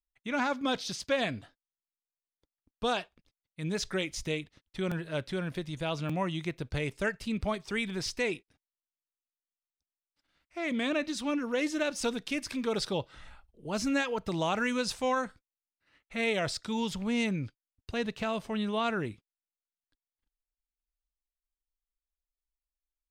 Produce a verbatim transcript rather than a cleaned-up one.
you don't have much to spend. But in this great state, two hundred, uh, two hundred fifty thousand dollars or more, you get to pay thirteen point three to the state. Hey, man, I just wanted to raise it up so the kids can go to school. Wasn't that what the lottery was for? Hey, our schools win. Play the California lottery.